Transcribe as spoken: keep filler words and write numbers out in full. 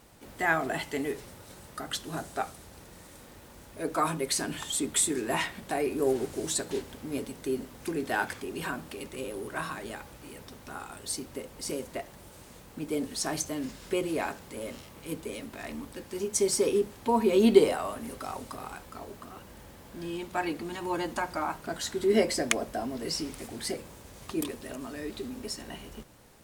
Tämä on lähtenyt kaksituhattakahdeksan syksyllä tai joulukuussa, kun mietittiin, tuli tämä aktiivihankkeet E U-raha ja, ja tota, sitten se, että miten saisi tämän periaatteen eteenpäin, mutta että itse se pohjaidea on jo kaukaa. kaukaa. Niin, parikymmenen vuoden takaa. kaksikymmentäyhdeksän vuotta on muuten siitä, kun se kirjoitelma löytyi, minkä sä lähetit.